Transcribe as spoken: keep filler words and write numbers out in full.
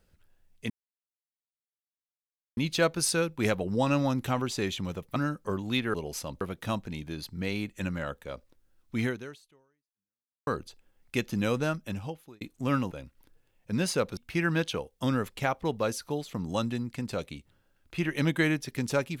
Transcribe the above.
In each episode, we have a one-on-one conversation with a founder or leader little something of a company that is made in America. We hear their stories, words, get to know them, and hopefully learn a thing. In this episode, Peter Mitchell, owner of Capital Bicycles from London, Kentucky. Peter immigrated to Kentucky